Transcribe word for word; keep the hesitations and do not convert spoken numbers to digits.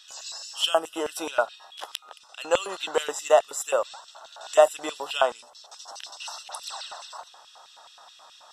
Shiny Giratina. I know you can barely see that, but still, that's a beautiful shiny.